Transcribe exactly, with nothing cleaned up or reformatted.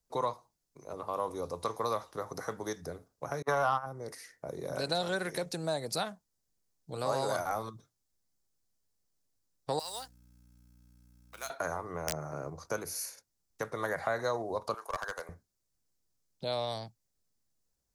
كرة. يا نهار ابيض، ابطال الكرة ده كنت كنت بحبه جدا. وهيا يا عامر، ده هيا مش ده عارف غير ايه. كابتن ماجد صح؟ ولا هو ايوه يا هو؟ عم. هو هو. لا يا عم، مختلف. كابتن ماجد حاجة وابطال الكرة حاجة تانية. اه.